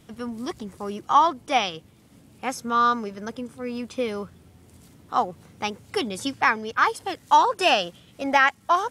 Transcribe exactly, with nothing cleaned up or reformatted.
I've been looking for you all day. Yes, Mom, we've been looking for you too. Oh, thank goodness you found me. I spent all day in that office.